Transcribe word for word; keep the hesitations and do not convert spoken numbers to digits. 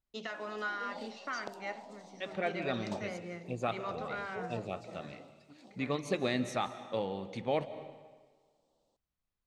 Finita con una cliffhanger, come si E suol dire per le praticamente sì, serie. Remoto... esattamente, Ah, ok. esattamente. Di conseguenza, oh, ti porta